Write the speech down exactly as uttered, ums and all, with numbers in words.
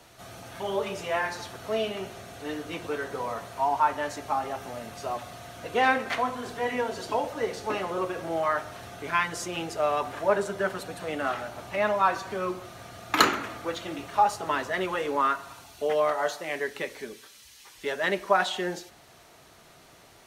full easy access for cleaning, and then the deep litter door, all high density polyethylene. So again, the point of this video is just hopefully explain a little bit more behind the scenes of what is the difference between a, a panelized coupe, which can be customized any way you want, or our standard kit coupe. If you have any questions,